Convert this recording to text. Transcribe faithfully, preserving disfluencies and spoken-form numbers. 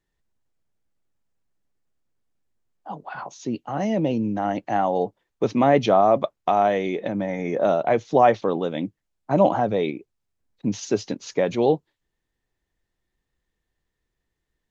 Oh wow. See, I am a night owl. With my job, I am a uh, I fly for a living. I don't have a consistent schedule.